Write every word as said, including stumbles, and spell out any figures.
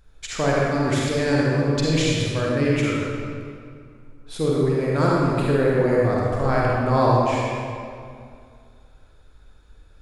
to try to understand the limitations of our nature, so that we may not be carried away by the pride of knowledge